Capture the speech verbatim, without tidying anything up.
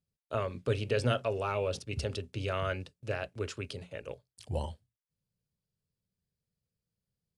Um, but he does not allow us to be tempted beyond that which we can handle. Wow.